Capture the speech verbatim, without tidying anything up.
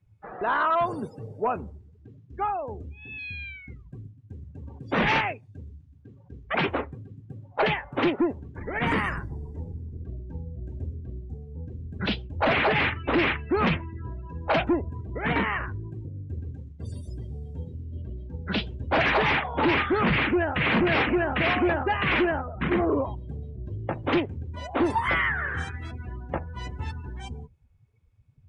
Down. One. Go. Hey.